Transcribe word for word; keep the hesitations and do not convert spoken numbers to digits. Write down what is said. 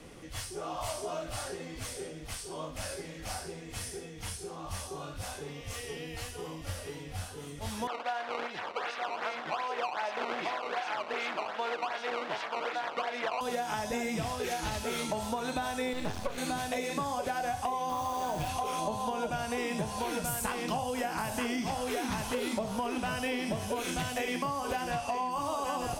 ام البنین ای مادر آب ام البنین سقای علی ام البنین ای مادر آب